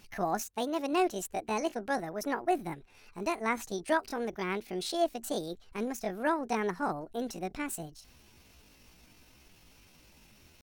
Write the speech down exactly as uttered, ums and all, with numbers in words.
Of course, they never noticed that their little brother was not with them, and at last he dropped on the ground from sheer fatigue and must have rolled down the hole into the passage.